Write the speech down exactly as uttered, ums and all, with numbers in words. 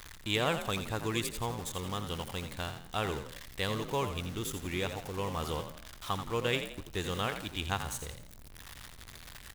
ইয়াৰ সংখ্যাগৰিষ্ঠ মুছলমান জনসংখ্যা আৰু তেওঁলোকৰ হিন্দু চুবুৰীয়াসকলৰ মাজত সাম্প্ৰদায়িক উত্তেজনাৰ ইতিহাস আছে।